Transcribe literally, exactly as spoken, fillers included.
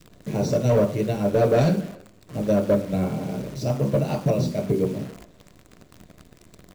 hasanah wa qina adzaban adzaban nar. Sampai pada apal sekali